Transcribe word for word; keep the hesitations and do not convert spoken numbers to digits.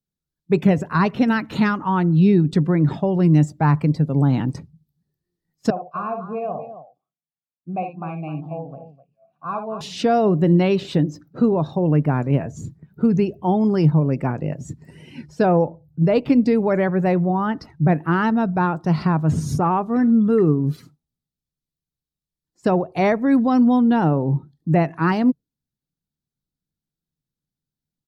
because I cannot count on you to bring holiness back into the land. So I will make my name holy. I will show the nations who a holy God is, who the only holy God is. So they can do whatever they want, but I'm about to have a sovereign move so everyone will know that I am